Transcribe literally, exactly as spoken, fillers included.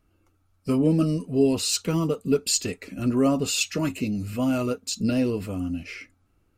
The woman wore scarlet lipstick and rather striking violet nail varnish.